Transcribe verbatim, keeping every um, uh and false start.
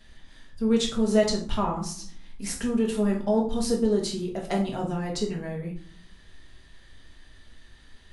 the which Cosette had passed excluded for him all possibility of any other itinerary.